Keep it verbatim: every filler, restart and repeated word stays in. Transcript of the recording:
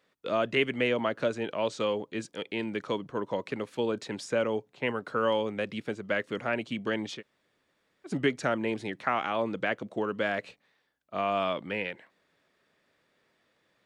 Uh, David Mayo, my cousin, also is in the COVID protocol. Kendall Fuller, Tim Settle, Cameron Curl in that defensive backfield. Heineke, Brendan Sh- some big-time names in here. Kyle Allen, the backup quarterback. Uh, man.